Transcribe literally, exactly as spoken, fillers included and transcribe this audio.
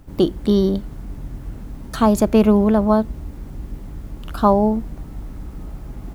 ติดีใครจะไปรู้ล่ะว่าเขา